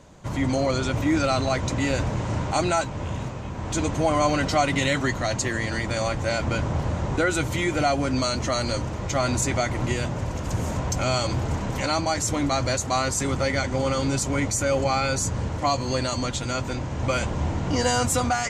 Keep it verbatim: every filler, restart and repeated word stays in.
A few more. There's a few that I'd like to get. I'm not to the point where I want to try to get every criterion or anything like that, but there's a few that I wouldn't mind trying to trying to see if I could get. Um, and I might swing by Best Buy and see what they got going on this week, sale-wise. Probably not much of nothing, but you know, and some back